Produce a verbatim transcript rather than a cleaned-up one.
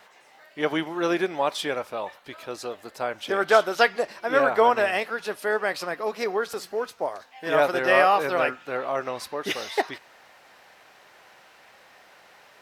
Yeah, we really didn't watch the N F L because of the time change. They were done. That's like I remember yeah, going I mean, to Anchorage and Fairbanks. I'm like, okay, where's the sports bar? You know, yeah, for the day are, off, they're there, like, there are no sports bars.